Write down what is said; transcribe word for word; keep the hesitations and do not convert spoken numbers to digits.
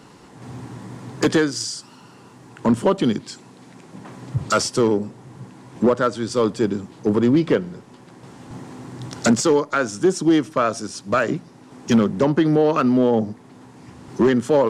It is unfortunate as to what has resulted over the weekend. And so as this wave passes by, you know, dumping more and more rainfall